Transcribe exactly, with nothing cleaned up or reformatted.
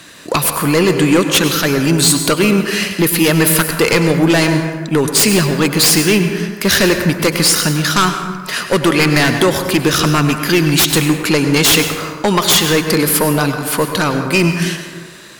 הוא אף כולל עדויות של חיילים זוטרים, לפי מפקדיהם הורו להם להוציא להורג אסירים כחלק מטקס חניכה. עוד עולה מהדוח כי בכמה מקרים נשתלו כלי נשק או מכשירי טלפון על גופות ההרוגים,